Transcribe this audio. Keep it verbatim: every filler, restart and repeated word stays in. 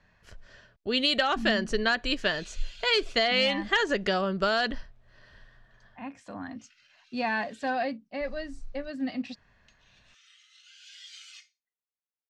We need offense and not defense. Hey, Thane, yeah. How's it going, bud? Excellent. Yeah, so it, it was it was an interesting